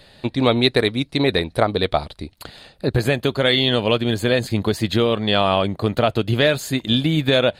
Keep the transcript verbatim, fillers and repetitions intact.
continua a mietere vittime da entrambe le parti. Il presidente ucraino Volodymyr Zelensky in questi giorni ha incontrato diversi leader